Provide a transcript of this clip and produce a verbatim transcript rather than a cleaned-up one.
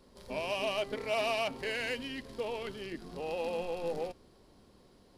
По тропе никто не ходит.